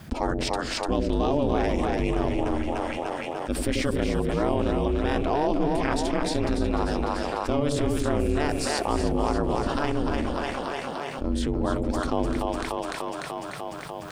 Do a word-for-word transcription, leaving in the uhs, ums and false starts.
Parched will blow away. The fishermen will groan and lament, all who cast hooks into the Nile, those who throw nets on the water will pine away, those who work with comb,